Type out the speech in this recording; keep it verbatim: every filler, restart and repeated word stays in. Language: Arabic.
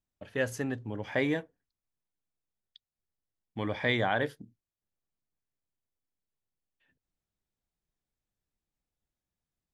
فيها سنة ملوحية. ملوحية، عارف؟